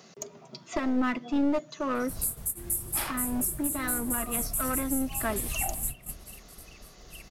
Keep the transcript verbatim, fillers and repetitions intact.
San Martín de Tours ha inspirado varias obras musicales.